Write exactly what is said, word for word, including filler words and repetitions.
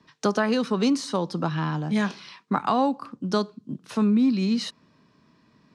dat daar heel veel winst valt te behalen. Ja. Maar ook dat families